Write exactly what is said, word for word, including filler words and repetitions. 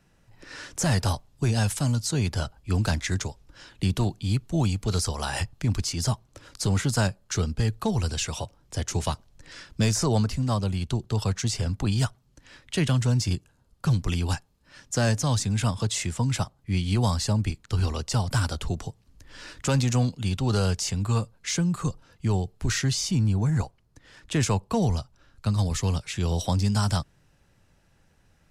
再到为爱犯了罪的勇敢执着，李杜一步一步地走来，并不急躁，总是在准备够了的时候再出发。每次我们听到的李杜都和之前不一样，这张专辑更不例外，在造型上和曲风上与以往相比都有了较大的突破。专辑中李杜的情歌深刻又不失细腻温柔，这首够了，刚刚我说了是由黄金搭档